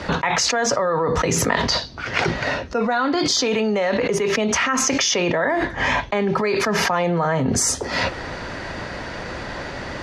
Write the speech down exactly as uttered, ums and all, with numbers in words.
extras or a replacement. The rounded shading nib is a fantastic shader and great for fine lines.